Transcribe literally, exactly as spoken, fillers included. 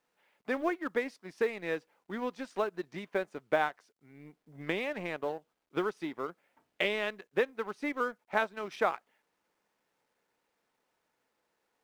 then what you're basically saying is we will just let the defensive backs manhandle the receiver, and then the receiver has no shot.